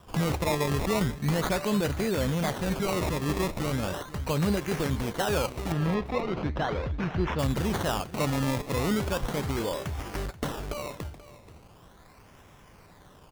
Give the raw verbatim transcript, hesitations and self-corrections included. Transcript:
Nuestra evolución nos ha convertido en una agencia de servicios plenos, con un equipo implicado y muy cualificado, y su sonrisa como nuestro único objetivo.